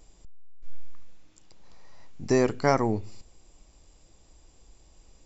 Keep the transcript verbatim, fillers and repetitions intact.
дрк.ру